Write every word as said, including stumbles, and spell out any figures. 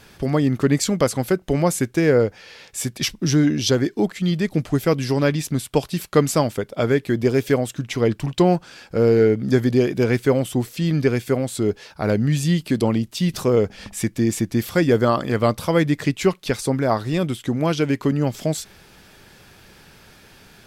Pour moi, il y a une connexion parce qu'en fait, pour moi, c'était, euh, c'était, je, j'avais aucune idée qu'on pouvait faire du journalisme sportif comme ça, en fait, avec des références culturelles tout le temps. Euh, il y avait des, des références aux films, des références à la musique, dans les titres. Euh, c'était, c'était frais. Il y avait un, il y avait un travail d'écriture qui ressemblait à rien de ce que moi j'avais connu en France.